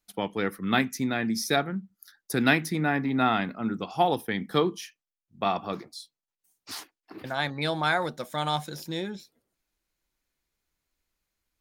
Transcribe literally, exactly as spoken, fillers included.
basketball player from nineteen ninety-seven to nineteen ninety-nine under the Hall of Fame coach, Bob Huggins. And I'm Neil Meyer with the Front Office News.